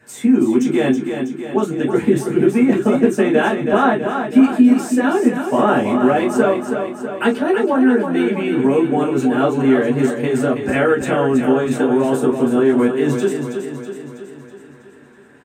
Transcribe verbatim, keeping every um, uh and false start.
two, which again, again wasn't the greatest movie, I can say that, but he, he sounded fine, right? So I kind of wonder if maybe Rogue One was an outlier and his, his uh, baritone voice that we're also familiar with is just